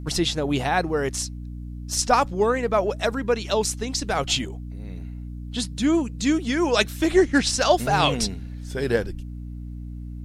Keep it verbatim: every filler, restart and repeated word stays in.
conversation that we had where it's stop worrying about what everybody else thinks about you. Mm. Just do do you. Like, figure yourself mm. out. Say that again.